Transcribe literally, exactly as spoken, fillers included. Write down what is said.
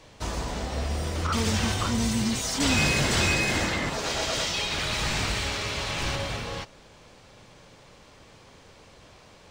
これがこの世の真理。